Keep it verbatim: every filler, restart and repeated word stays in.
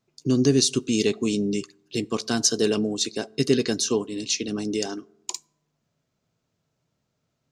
Non deve stupire, quindi, l'importanza della musica e delle canzoni nel cinema indiano.